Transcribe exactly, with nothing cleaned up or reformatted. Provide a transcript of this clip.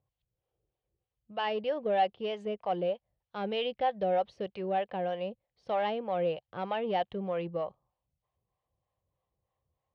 বাইদেউগৰাকীয়ে যে কলে আমেৰিকাত দৰৱ ছটিওৱাৰ কাৰণে চৰাই মৰে আমাৰ ইয়াতো মৰিব